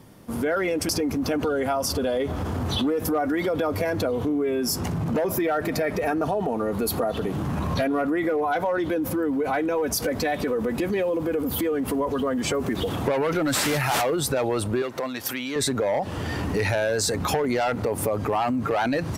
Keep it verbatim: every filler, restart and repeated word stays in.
Very interesting contemporary house today with Rodrigo Del Canto, who is both the architect and the homeowner of this property. And Rodrigo, I've already been through, I know it's spectacular, but give me a little bit of a feeling for what we're going to show people. Well, we're going to see a house that was built only three years ago. It has a courtyard of uh, ground granite